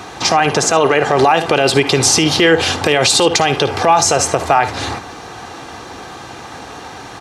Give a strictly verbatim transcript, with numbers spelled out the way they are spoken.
trying to celebrate her life, but as we can see here, they are still trying to process the fact